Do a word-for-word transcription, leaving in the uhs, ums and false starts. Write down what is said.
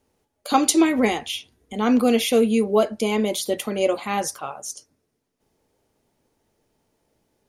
Come to my ranch, and I'm going to show you what damage the tornado has caused.